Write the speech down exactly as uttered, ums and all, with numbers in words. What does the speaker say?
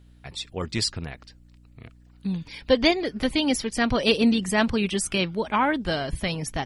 or disconnect. Yeah. Mm. But then the thing is, for example, in the example you just gave, what are the things that